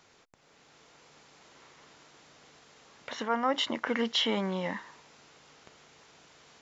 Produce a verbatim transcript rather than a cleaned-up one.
позвоночник и лечение